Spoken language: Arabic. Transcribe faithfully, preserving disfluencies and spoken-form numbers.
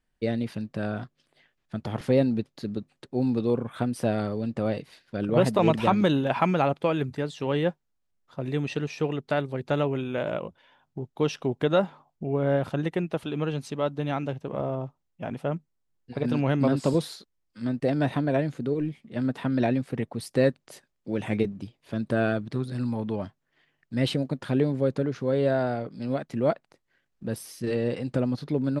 يعني فانت فانت حرفيا بت... بتقوم بدور خمسة وانت واقف، طب يا فالواحد اسطى، ما بيرجع من... تحمل حمل على بتوع الامتياز شويه، خليهم يشيلوا الشغل بتاع الفيتالا وال... والكشك وكده، وخليك انت في الامرجنسي بقى، الدنيا عندك تبقى يعني فاهم، الحاجات م- المهمه ما انت بس. بص، ما انت يا اما تحمل عليهم في دول يا اما تحمل عليهم في الريكوستات والحاجات دي، فانت بتوزن الموضوع. ماشي، ممكن تخليهم فايتالو شوية من وقت لوقت، بس آه، انت لما تطلب منهم